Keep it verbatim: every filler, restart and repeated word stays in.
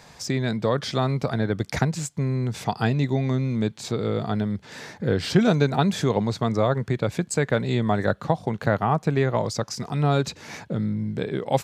Szene in Deutschland, eine der bekanntesten Vereinigungen mit äh, einem äh, schillernden Anführer, muss man sagen. Peter Fitzek, ein ehemaliger Koch und Karatelehrer aus Sachsen-Anhalt, ähm, oft